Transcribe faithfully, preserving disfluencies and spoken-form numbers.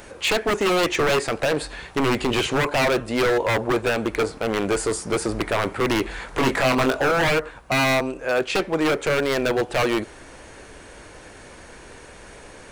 Check with the N H R A. Sometimes, you know, you can just work out a deal uh, with them, because I mean this is this is becoming pretty pretty common. Or um, uh, check with your attorney, and they will tell you